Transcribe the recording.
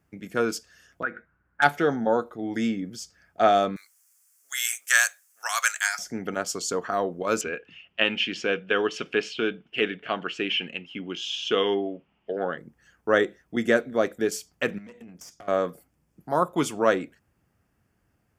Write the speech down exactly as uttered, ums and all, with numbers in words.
because, like, after Mark leaves, um, we get Robin asking Vanessa, so how was it? And she said there was sophisticated conversation and he was so boring, right? We get, like, this admittance of Mark was right.